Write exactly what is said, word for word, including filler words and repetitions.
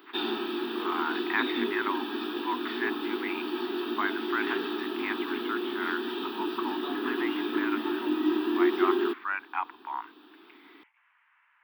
Uh, accidental book sent to me by the Fred Hutchinson Cancer Research Center, a book called Living in Medicine by Doctor Fred Applebaum.